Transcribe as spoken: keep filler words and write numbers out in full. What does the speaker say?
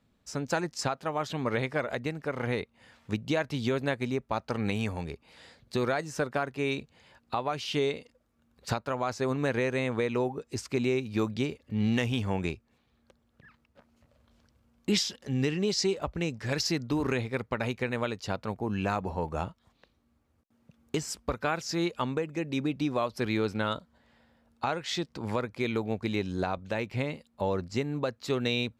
संचालित छात्रावासों में रहकर अध्ययन कर रहे विद्यार्थी योजना के लिए पात्र नहीं होंगे। जो राज्य सरकार के आवासीय छात्रावास है उनमें रह रहे हैं वे लोग इसके लिए योग्य नहीं होंगे। इस निर्णय से अपने घर से दूर रहकर पढ़ाई करने वाले छात्रों को लाभ होगा। इस प्रकार से अंबेडकर डीबीटी वाउचर योजना आरक्षित वर्ग के लोगों के लिए लाभदायक है और जिन बच्चों ने